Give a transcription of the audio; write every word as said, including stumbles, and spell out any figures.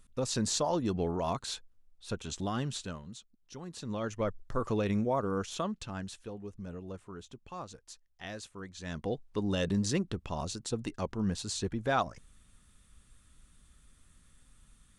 Thus, in soluble rocks, such as limestones, joints enlarged by percolating water are sometimes filled with metalliferous deposits, as, for example, the lead and zinc deposits of the upper Mississippi Valley.